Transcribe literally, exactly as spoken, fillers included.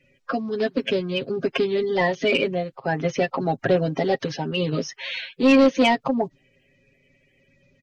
como una pequeña, un pequeño enlace en el cual decía como pregúntale a tus amigos y decía como